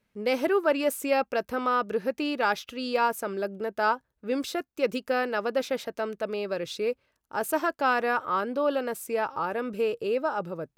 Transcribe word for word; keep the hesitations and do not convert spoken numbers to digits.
नेहरू वर्यस्य प्रथमा बृहती राष्ट्रिया संलग्नता विंशत्यधिक नवदशशतं तमे वर्षे असहकार आन्दोलनस्य आरम्भे एव अभवत्।